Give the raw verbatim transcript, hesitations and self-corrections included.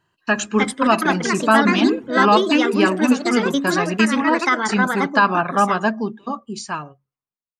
S'exportava principalment l'opi i alguns productes agrícoles, s'import roba de cotó i sal.